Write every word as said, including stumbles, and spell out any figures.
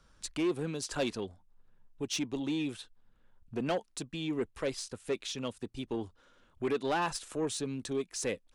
gave him his title, which he believed the not-to-be-repressed affection of the people would at last force him to accept.